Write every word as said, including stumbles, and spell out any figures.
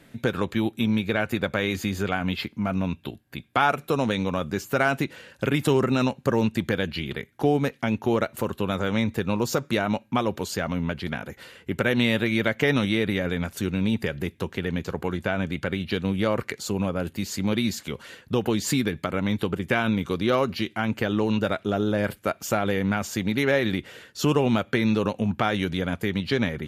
per lo più immigrati da paesi islamici, ma non tutti. Partono, vengono addestrati, ritornano pronti per agire. Come? Ancora fortunatamente non lo sappiamo, ma lo possiamo immaginare. Il premier iracheno ieri alle Nazioni Unite ha detto che le metropolitane di Parigi e New York sono ad altissimo rischio. Dopo il sì del Parlamento britannico di oggi, anche a Londra l'allerta sale ai massimi livelli. Su Roma pendono un paio di anatemi generici.